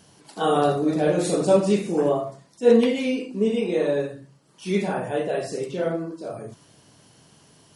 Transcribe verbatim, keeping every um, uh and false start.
啊，會睇到信心之父啊，即係呢啲呢啲嘅主題喺第四章就係、是。